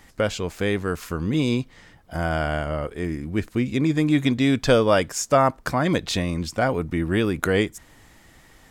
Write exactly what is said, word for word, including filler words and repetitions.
special favor for me. Uh, if we anything you can do to like stop climate change, that would be really great.